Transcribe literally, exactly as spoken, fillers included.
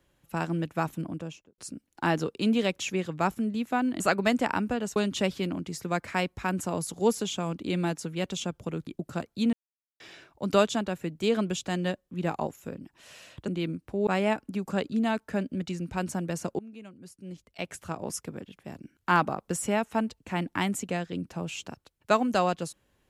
Fahren mit Waffen unterstützen. Also indirekt schwere Waffen liefern. Das Argument der Ampel, dass Polen, Tschechien und die Slowakei Panzer aus russischer und ehemals sowjetischer Produktion die Ukraine und Deutschland dafür deren Bestände wieder auffüllen. Dann dem Po war ja, die Ukrainer könnten mit diesen Panzern besser umgehen und müssten nicht extra ausgebildet werden. Aber bisher fand kein einziger Ringtausch statt. Warum dauert das?